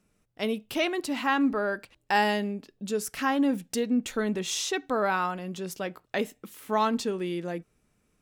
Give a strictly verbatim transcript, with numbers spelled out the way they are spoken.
And he came into Hamburg and just kind of didn't turn the ship around and just like I frontally like